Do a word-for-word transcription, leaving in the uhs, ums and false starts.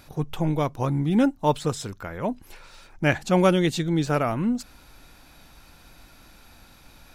고통과 번민은 없었을까요? 네, 정관용의 지금 이 사람